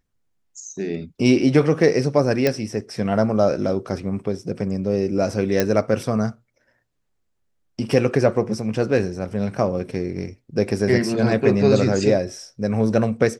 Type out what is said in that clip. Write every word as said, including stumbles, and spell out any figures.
Sí, Y, y yo creo que eso pasaría si seccionáramos la, la educación, pues dependiendo de las habilidades de la persona y qué es lo que se ha propuesto muchas veces, al fin y al cabo, de que, de que se que secciona nosotros dependiendo de las producir, sí, habilidades, de no juzgar a un pez